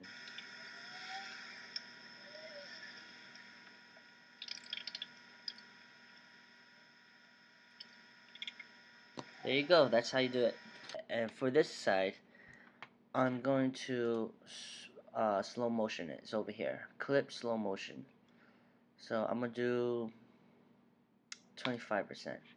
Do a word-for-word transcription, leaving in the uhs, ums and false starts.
There you go, that's how you do it. And for this side, I'm going to uh, slow motion it. It's over here. Clip slow motion. So I'm going to do twenty-five percent.